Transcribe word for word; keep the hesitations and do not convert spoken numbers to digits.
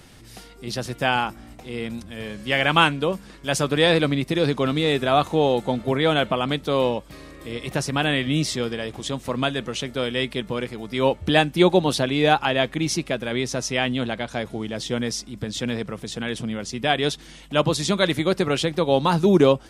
ella se está eh, eh, diagramando. Las autoridades de los Ministerios de Economía y de Trabajo concurrieron al Parlamento eh, esta semana en el inicio de la discusión formal del proyecto de ley que el Poder Ejecutivo planteó como salida a la crisis que atraviesa hace años la Caja de Jubilaciones y Pensiones de Profesionales Universitarios. La oposición calificó este proyecto como más duro